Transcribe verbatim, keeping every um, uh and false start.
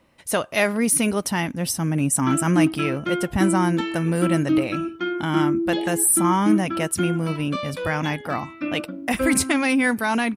So every single time, there's so many songs. I'm like you. It depends on the mood and the day. Um, but the song that gets me moving is Brown Eyed Girl. Like every time I hear Brown Eyed